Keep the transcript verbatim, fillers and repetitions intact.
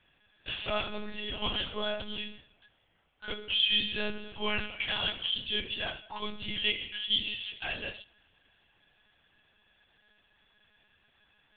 femme ayant répondu que Suzanne Walker qui devient co-directrice à la